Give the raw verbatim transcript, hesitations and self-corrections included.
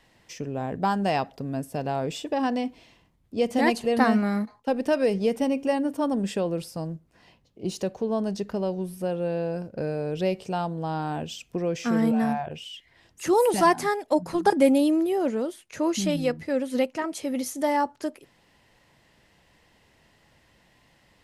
düşürler. Ben de yaptım mesela o işi ve hani Gerçekten yeteneklerini mi? tabii tabii yeteneklerini tanımış olursun. İşte kullanıcı kılavuzları, e, reklamlar, Aynen. broşürler, Çoğunu siteler. zaten okulda deneyimliyoruz. Çoğu Hı şey hı. yapıyoruz. Reklam çevirisi de yaptık.